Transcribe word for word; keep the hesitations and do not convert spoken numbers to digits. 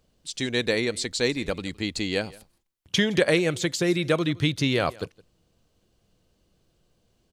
It's tuned into A M six eighty W P T F. Tuned to A M six eighty W P T F.